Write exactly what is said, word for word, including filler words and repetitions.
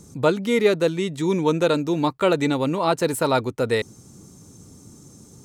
ಬಲ್ಗೇರಿಯಾದಲ್ಲಿ June ಒಂದರಂದು ಮಕ್ಕಳ ದಿನವನ್ನು ಆಚರಿಸಲಾಗುತ್ತದೆ.